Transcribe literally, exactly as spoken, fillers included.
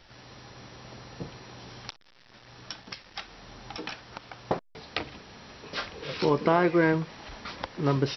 For diagram number